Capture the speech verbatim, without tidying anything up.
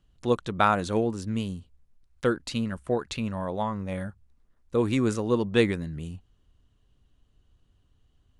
looked about as old as me, thirteen or fourteen or along there, though he was a little bigger than me.